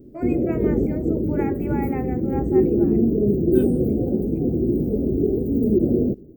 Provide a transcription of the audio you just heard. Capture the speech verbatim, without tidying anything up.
Una inflamación supurativa de la glándula salival.